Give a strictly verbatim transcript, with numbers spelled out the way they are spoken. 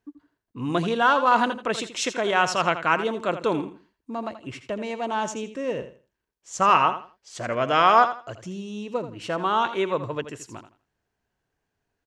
महिलावाहनप्रशिक्षकया सह कार्यं कर्तुं मम इष्टमेव नासीत्। सा सर्वदा अतीव विषमा एव भवति स्म।